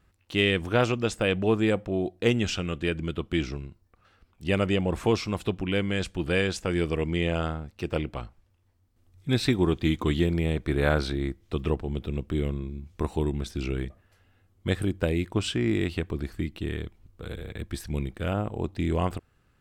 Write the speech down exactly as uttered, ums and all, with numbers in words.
και βγάζοντας τα εμπόδια που ένιωσαν ότι αντιμετωπίζουν για να διαμορφώσουν αυτό που λέμε σπουδές, σταδιοδρομία κτλ. Είναι σίγουρο ότι η οικογένεια επηρεάζει τον τρόπο με τον οποίο προχωρούμε στη ζωή. Μέχρι τα είκοσι έχει αποδειχθεί και ε, επιστημονικά ότι ο άνθρωπος